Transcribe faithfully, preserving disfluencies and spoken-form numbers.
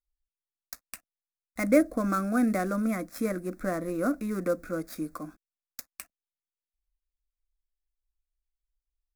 Adek kuom ang'wen ndalo mia achiel gi prariyo iyudo prochiko.